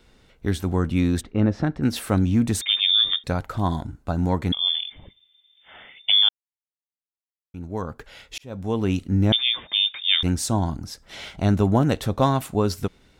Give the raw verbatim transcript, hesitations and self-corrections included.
Here's the word used in a sentence from you discover dot com by Morgan. Work, Sheb Wooley never songs, and the one that took off was the